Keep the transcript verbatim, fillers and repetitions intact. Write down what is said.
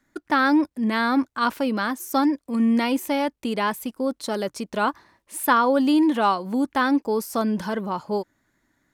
चु ताङ नाम आफैमा सन् उन्नाइस सय तिरासीको चलचित्र साओलिन र वु ताङको सन्दर्भ हो।